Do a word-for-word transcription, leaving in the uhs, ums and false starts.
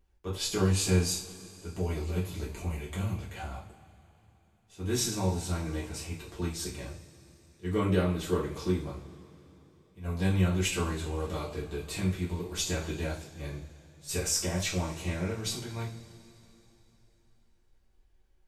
But the story says the boy allegedly pointed a gun at the cop. So this is all designed to make us hate the police again. They're going down this road in Cleveland. You know, then the other stories were about the, the ten people that were stabbed to death in Saskatchewan, Canada, or something like that.